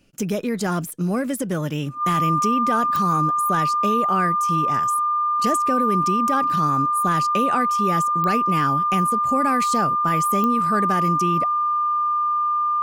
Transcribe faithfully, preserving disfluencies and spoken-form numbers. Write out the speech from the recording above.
To get your jobs more visibility at Indeed.com slash A-R-T-S. Just go to Indeed.com slash A-R-T-S right now and support our show by saying you heard about Indeed